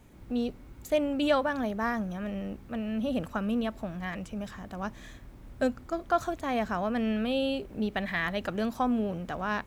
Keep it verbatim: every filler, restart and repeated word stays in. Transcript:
มีเส้นเบี้ยวบ้างอะไรบ้างเงี้ยมันมันให้เห็นความไม่เนียบของงานใช่ไหมคะแต่ว่าเออก็ก็เข้าใจอะค่ะว่ามันไม่มีปัญหาอะไรกับเรื่องข้อมูลแต่ว่า